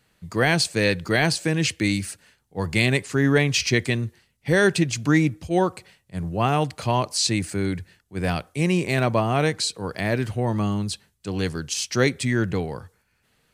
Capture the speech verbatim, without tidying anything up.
grass-fed, grass-finished beef, organic free-range chicken, heritage breed pork, and wild-caught seafood without any antibiotics or added hormones, delivered straight to your door.